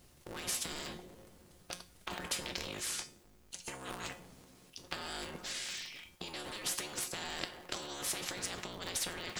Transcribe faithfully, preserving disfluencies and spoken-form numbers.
wasted opportunities. Really. Um, you know, there's things that, let's say, for example, when I started